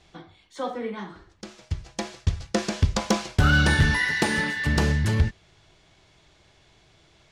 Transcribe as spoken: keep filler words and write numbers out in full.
twelve thirty now.